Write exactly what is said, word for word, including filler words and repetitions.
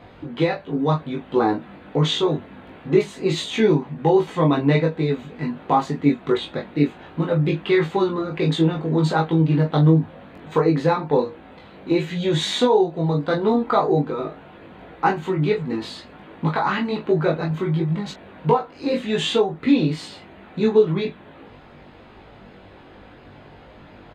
get what you plant or sow. This is true both from a negative and positive perspective. Muna be careful mga kaigsunan kung unsa atong ginatanom. For example, if you sow, kung magtanom ka og uh, unforgiveness, makaani po gag unforgiveness. But if you sow peace, you will reap